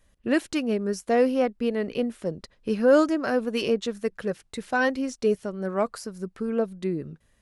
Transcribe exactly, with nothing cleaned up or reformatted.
Lifting him as though he had been an infant, he hurled him over the edge of the cliff to find his death on the rocks of the Pool of Doom.